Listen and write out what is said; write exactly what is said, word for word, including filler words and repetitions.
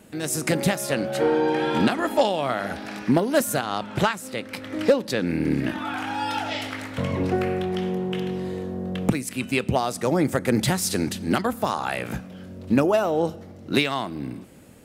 And this is contestant number four, Melissa Plastic Hilton. Please keep the applause going for contestant number five, Noelle Leon.